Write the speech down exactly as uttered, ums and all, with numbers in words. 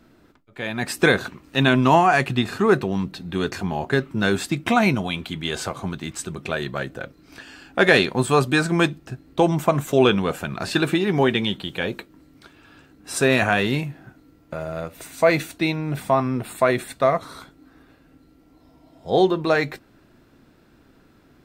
Okay, en ek's terug. En nou na ek die groot hond doodgemaak het, nou is die klein hondjie besig om met iets te beklei buite. Okay, ons was besig met Tom van Vollenhoven. As julle vir hierdie mooi dingetjie kyk, sê hy uh, vyftien van vyftig Haldeblyk